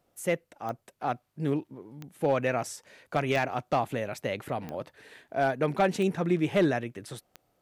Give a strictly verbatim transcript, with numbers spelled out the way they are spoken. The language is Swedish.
sätt att, att nu få deras karriär att ta flera steg framåt. Uh, de kanske inte har blivit heller riktigt så